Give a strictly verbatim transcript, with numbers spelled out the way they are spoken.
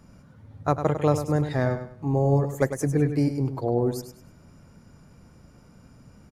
Upperclassmen have more flexibility in course.